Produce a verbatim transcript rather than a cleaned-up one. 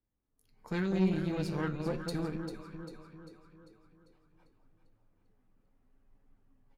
Clearly, he was hard put to it.